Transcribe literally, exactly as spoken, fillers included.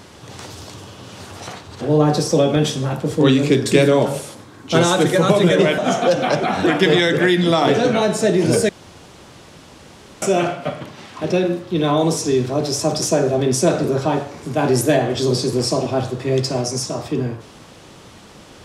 Well, I just thought I'd mention that before. Or you could get off. Just I have to get, I have to get off. We'll give you a green light. I don't mind sending the signal. Uh, I don't, you know, honestly, I just have to say that, I mean, certainly the height that is there, which is obviously the sort of height of the P A towers and stuff, you know.